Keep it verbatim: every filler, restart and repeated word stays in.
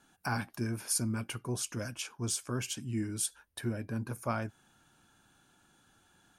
Active symmetrical stretch was first used to identify